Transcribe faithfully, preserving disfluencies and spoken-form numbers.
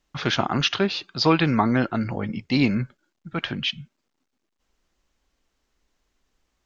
Fischer-Anstrich soll den Mangel an neuen Ideen übertünchen.